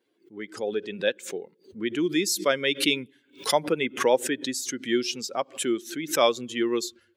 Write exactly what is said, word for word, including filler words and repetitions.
We call it in that form. We do this by making company profit distributions up to three thousand euros